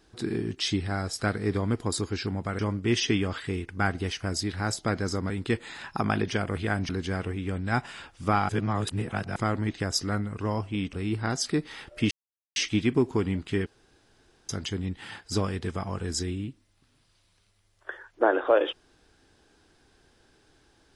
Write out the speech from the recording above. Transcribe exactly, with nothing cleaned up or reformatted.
چی هست در ادامه پاسخ شما برای انجام بشه یا خیر، برگشت پذیر هست بعد از اینکه عمل جراحی انجام جراحی یا نه، و فرمایید که اصلا راهی هست که پیشگیری بکنیم که مثلا چنین زائده و عارضه‌ای. بله خواهش